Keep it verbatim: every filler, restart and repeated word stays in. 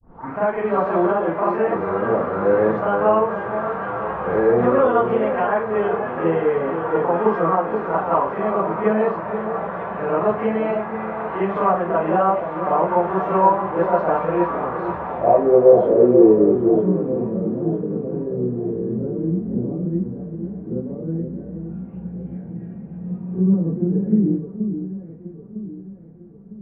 Quizá ha querido asegurar el pase. Strandhaus. Yo creo que no tiene carácter de, de concurso, ¿no? Strandhaus tiene condiciones, pero no tiene, pienso, la mentalidad para un concurso de estas características.